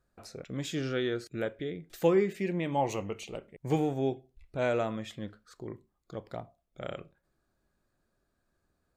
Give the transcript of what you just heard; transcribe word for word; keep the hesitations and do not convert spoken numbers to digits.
Czy myślisz, że jest lepiej? W twojej firmie może być lepiej. w w w kropka p l a myślnik school kropka p l